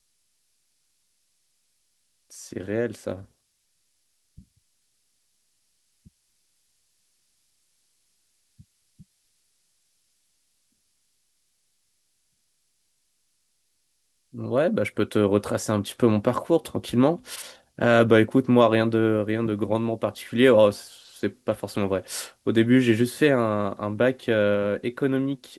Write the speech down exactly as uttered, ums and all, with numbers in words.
C'est réel, ça. Ouais, bah, je peux te retracer un petit peu mon parcours tranquillement. Euh, bah écoute, moi rien de rien de grandement particulier. Oh, c'est pas forcément vrai. Au début, j'ai juste fait un, un bac euh, économique